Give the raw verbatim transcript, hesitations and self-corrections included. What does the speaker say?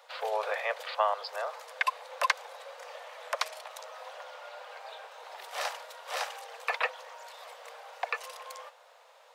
for the hemp farms now.